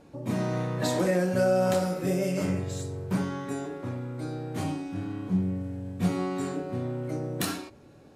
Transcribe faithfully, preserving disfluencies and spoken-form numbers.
That's where love is.